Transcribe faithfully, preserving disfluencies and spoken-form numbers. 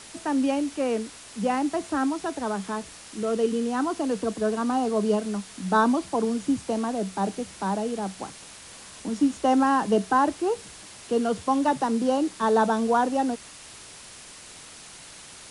También que ya empezamos a trabajar, lo delineamos en nuestro programa de gobierno. Vamos por un sistema de parques para Irapuato. Un sistema de parques que nos ponga también a la vanguardia.